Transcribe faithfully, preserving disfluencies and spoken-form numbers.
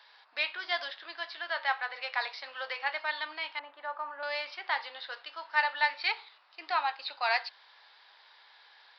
বেটু যা দুষ্টুমি করছিল তাতে আপনাদেরকে কালেকশনগুলো দেখাতে পারলাম না এখানে কি রকম রয়েছে, তার জন্য সত্যি খুব খারাপ লাগছে, কিন্তু আমার কিছু করার